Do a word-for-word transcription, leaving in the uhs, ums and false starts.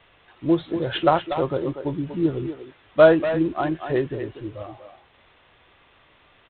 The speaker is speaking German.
musste der Schlagzeuger improvisieren, weil ihm ein Fell gerissen war.